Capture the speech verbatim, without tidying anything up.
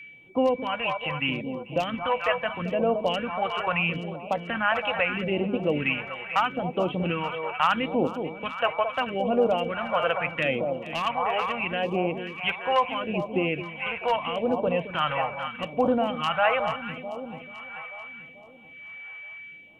ఎక్కువ పాలు ఇచ్చింది. దాంతో పెద్ద కుండలో పాలు పోసుకొని పట్టణానికి బయలుదేరింది గౌరి. ఆ సంతోషములో ఆమెకు కొత్త కొత్త ఊహలు రావడం మొదలుపెట్టాయి. ఆవు రోజు ఇలాగే ఎక్కువ పాలు ఇస్తే ఇంకో ఆవును కొనేస్తాను, అప్పుడు నా ఆదాయం